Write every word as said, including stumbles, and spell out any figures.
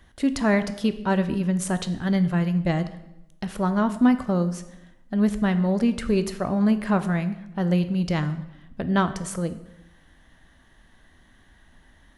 Too tired to keep out of even such an uninviting bed, I flung off my clothes, and with my mouldy tweeds for only covering, I laid me down, but not to sleep.